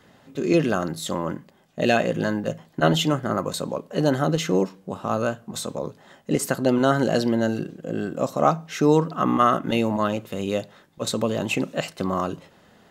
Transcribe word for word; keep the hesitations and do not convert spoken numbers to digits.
to Ireland soon. إلى إيرلندا. هنا شنو هنا possible. إذن هذا sure وهذا possible. اللي استخدمناه الأزمنة الأخرى sure أما may وmight فهي possible يعني شنو احتمال.